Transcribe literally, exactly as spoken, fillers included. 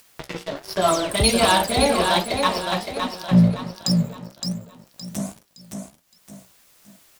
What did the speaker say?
So if any of you out there would like to ask